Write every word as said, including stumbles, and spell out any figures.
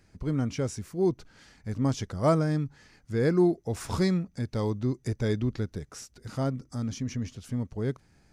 מספרים לאנשי הספרות את מה שקרה להם, ואלו הופכים את, העדו, את העדות לטקסט. אחד האנשים שמשתתפים בפרויקט